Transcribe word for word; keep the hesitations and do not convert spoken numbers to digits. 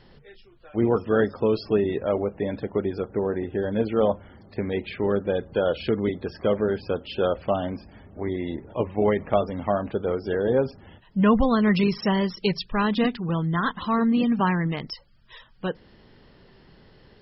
We work very closely uh, with the Antiquities Authority here in Israel to make sure that uh, should we discover such uh, finds, we avoid causing harm to those areas. Noble Energy says its project will not harm the environment, but